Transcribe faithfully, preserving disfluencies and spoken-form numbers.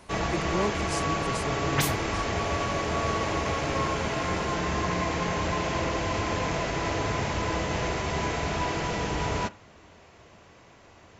It broke his sleep for several minutes.